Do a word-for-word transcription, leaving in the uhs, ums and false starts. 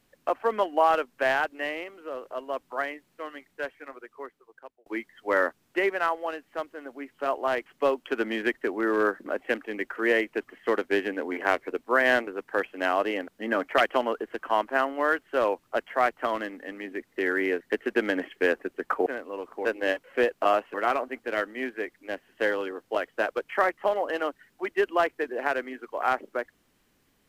Uh, from a lot of bad names, a, a love brainstorming session over the course of a couple weeks where Dave and I wanted something that we felt like spoke to the music that we were attempting to create, that the sort of vision that we had for the brand as a personality. And, you know, tritone, it's a compound word, so a tritone in, in music theory is it's a diminished fifth, it's a coordinate little chord, and that fit us. I don't think that our music necessarily reflects that, but tritonal, you know, we did like that it had a musical aspect.